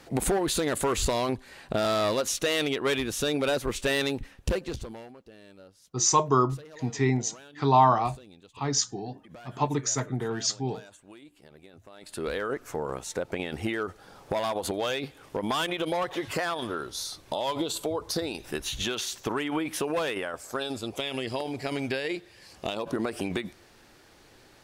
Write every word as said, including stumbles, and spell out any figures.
Before we sing our first song, uh, let's stand and get ready to sing. But as we're standing, take just a moment and... Uh, the suburb contains Hilara High School, a public secondary school. And again, thanks to Eric for uh, stepping in here while I was away. Remind you to mark your calendars. August fourteenth. It's just three weeks away, our Friends and Family Homecoming Day. I hope you're making big